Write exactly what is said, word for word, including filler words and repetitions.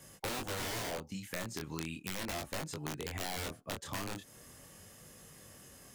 overall, defensively and offensively, they have a ton of